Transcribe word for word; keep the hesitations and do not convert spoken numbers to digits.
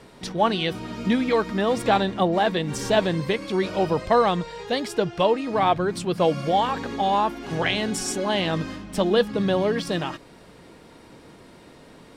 twentieth, New York Mills got an eleven seven victory over Perham thanks to Bodie Roberts with a walk-off grand slam to lift the Millers in a